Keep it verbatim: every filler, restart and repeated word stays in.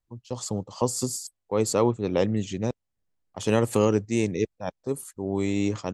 يكون شخص متخصص كويس قوي في علم الجينات عشان يعرف يغير الدي ان ايه بتاع الطفل ويخليه